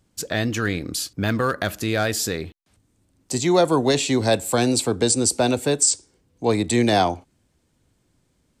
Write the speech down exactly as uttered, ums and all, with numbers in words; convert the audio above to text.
and dreams. Member F D I C. Did you ever wish you had friends for business benefits? Well, you do now.